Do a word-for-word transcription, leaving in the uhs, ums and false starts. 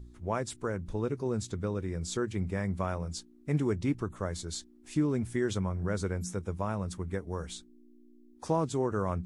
widespread political instability and surging gang violence, into a deeper crisis, fueling fears among residents that the violence would get worse. Claude's order on